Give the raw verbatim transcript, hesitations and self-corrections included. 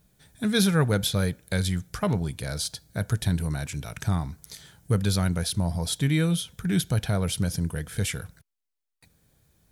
And visit our website, as you've probably guessed, at pretend to imagine dot com. Web designed by Small Hall Studios, produced by Tyler Smith and Greg Fisher.